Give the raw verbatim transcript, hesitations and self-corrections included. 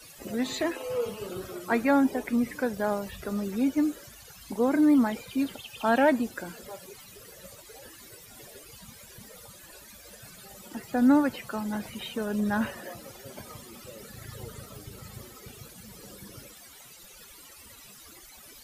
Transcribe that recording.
выше. А я вам так и не сказала, что мы едем в горный массив Арабика. Остановочка у нас еще одна.